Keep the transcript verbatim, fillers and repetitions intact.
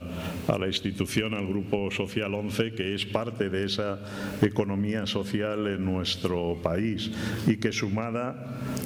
a la institución, al Grupo Social once, que es parte de esa economía social en nuestro país y que, sumada